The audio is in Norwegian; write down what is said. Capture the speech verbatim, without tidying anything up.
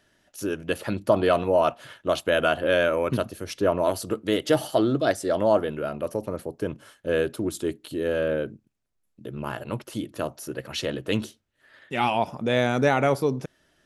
det femtende januar, Lars Peder, og trettiførste januar. Altså, vi er ikke halvveis i januarvinduet enda. Tottenham har fått inn eh, to stykk. Eh, det er mer enn nok tid til at det kan skje litt ting. Ja, det, det er det også.